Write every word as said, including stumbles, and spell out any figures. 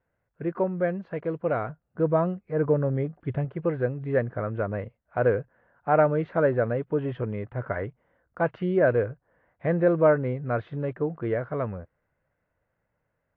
Recumbent साइकेलफोरा गोबां ergonomic बिथांखिफोरजों design खालामजानाय आरो आरामै सालायजानाय पजिशननि थाखाय काठी आरो हेन्डेलबारनि नारसिननायखौ गैया खालामो।